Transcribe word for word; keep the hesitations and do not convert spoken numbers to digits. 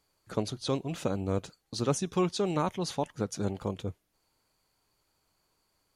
Konstruktion unverändert, so dass die Produktion nahtlos fortgesetzt werden konnte.